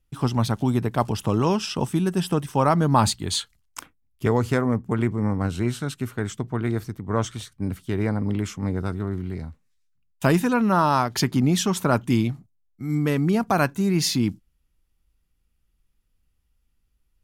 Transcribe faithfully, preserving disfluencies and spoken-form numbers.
ήχος μας ακούγεται κάπως στολός, οφείλεται στο ότι φοράμε μάσκες. Και εγώ χαίρομαι πολύ που είμαι μαζί σας και ευχαριστώ πολύ για αυτή την πρόσκληση και την ευκαιρία να μιλήσουμε για τα δύο βιβλία. Θα ήθελα να ξεκινήσω, Στρατή, με μία παρατήρηση